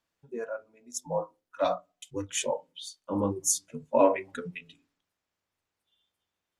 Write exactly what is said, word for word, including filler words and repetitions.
There are many small craft workshops amongst the farming community.